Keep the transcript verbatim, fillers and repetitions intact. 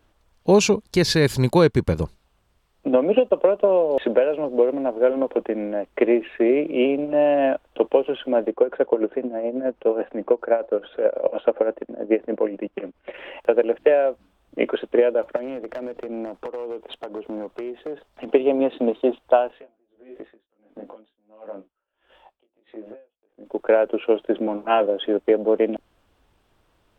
όσο και σε εθνικό επίπεδο. Νομίζω το πρώτο συμπέρασμα που μπορούμε να βγάλουμε από την κρίση είναι το πόσο σημαντικό εξακολουθεί να είναι το εθνικό κράτος όσον αφορά την διεθνή πολιτική. Τα τελευταία είκοσι με τριάντα χρόνια, ειδικά με την πρόοδο της παγκοσμιοποίησης, υπήρχε μια συνεχής τάση αμφισβήτησης των εθνικών συνόρων και της ιδέας του εθνικού κράτους ως της μονάδας η οποία μπορεί να